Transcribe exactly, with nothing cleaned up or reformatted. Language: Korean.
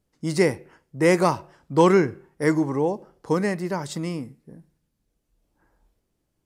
이제 내가 너를 애굽으로 보내리라 하시니